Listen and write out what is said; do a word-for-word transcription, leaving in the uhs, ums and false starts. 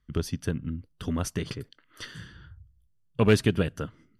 übersitzenden Thomas Dechel. Aber es geht weiter.